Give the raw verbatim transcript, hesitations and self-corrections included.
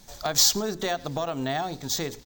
I've smoothed out the bottom now. You can see it's